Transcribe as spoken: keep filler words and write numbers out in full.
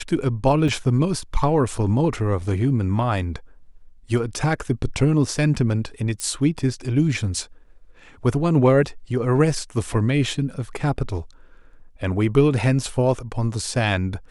to abolish the most powerful motor of the human mind. You attack the paternal sentiment in its sweetest illusions. With one word, you arrest the formation of capital, and we build henceforth upon the sand,